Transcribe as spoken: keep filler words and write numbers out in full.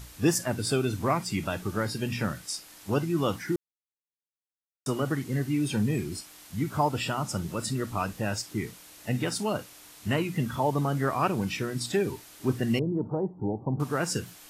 This episode is brought to you by Progressive Insurance. Whether you love true celebrity interviews or news, you call the shots on what's in your podcast queue. And guess what? Now you can call them on your auto insurance too, with the Name Your Price tool from Progressive.